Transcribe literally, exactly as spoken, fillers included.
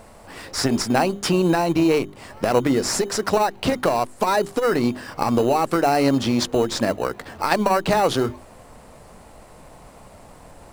since nineteen ninety-eight. That'll be a six o'clock kickoff, five thirty on the Wofford I M G Sports Network. I'm Mark Hauser.